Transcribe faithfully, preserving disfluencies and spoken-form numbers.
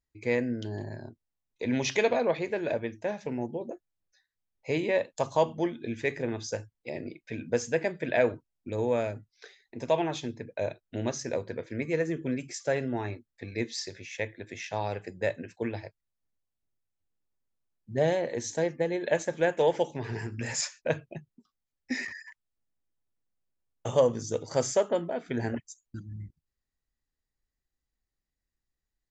كان آه، المشكلة بقى الوحيدة اللي قابلتها في الموضوع ده هي تقبل الفكرة نفسها يعني في ال... بس ده كان في الأول، اللي هو انت طبعا عشان تبقى ممثل او تبقى في الميديا لازم يكون ليك ستايل معين في اللبس، في الشكل، في الشعر، في الدقن، في كل حاجة. ده الستايل ده للأسف لا يتوافق مع الهندسة. اه بالظبط، خاصة بقى في الهندسة.